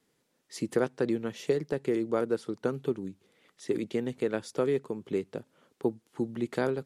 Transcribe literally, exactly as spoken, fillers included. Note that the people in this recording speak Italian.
Si tratta di una scelta che riguarda soltanto lui, se ritiene che la storia è completa, può pubblicarla